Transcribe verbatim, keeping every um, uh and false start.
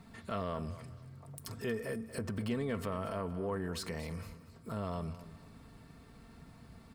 Um, it, at, at the beginning of a, a Warriors game, um,